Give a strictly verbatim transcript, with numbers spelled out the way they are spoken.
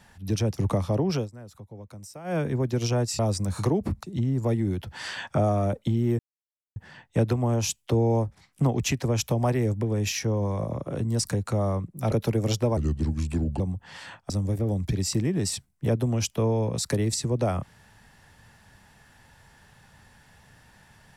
держать в руках оружие, знают, с какого конца его держать, разных групп, и воюют. И я думаю, что, ну, учитывая, что у Амореев было еще несколько, которые враждовали друг с другом, в Вавилон переселились, я думаю, что, скорее всего, да.